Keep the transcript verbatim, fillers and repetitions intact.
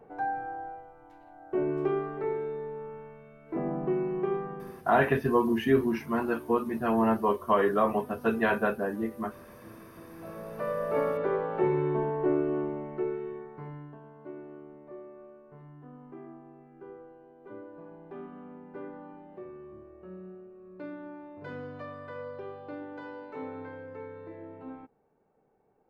هر کسی با گوشی هوشمند خود میتواند با کایلا متصل گردد در یک مسیر.